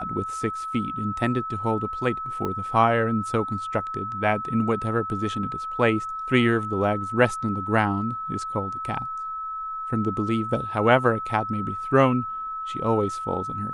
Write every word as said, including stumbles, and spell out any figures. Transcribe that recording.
with six feet, intended to hold a plate before the fire and so constructed that, in whatever position it is placed, three of the legs rest on the ground, is called a cat. From the belief that however a cat may be thrown, she always falls on her